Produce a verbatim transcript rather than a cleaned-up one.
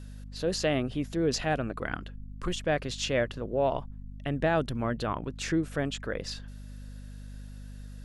So saying, he threw his hat on the ground, pushed back his chair to the wall, and bowed to Mordaunt with true French grace.